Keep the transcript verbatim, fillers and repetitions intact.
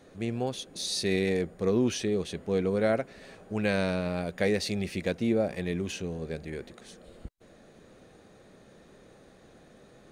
Mismos se produce o se puede lograr una caída significativa en el uso de antibióticos.